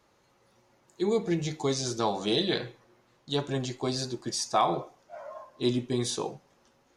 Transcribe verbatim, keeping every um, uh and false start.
Eu aprendi coisas da ovelha? e aprendi coisas do cristal? ele pensou.